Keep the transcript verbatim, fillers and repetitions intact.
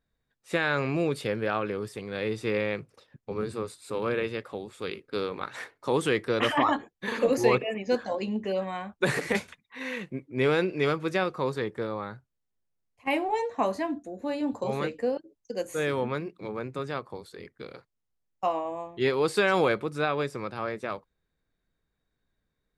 像目前比较流行的一些我们所所谓的一些口水歌嘛，口水歌的话，口水歌，你说抖音歌吗？对，你们你们不叫口水歌吗？台湾好像不会用口水歌这个词。对，我们我们都叫口水歌。哦，也我虽然我也不知道为什么他会叫。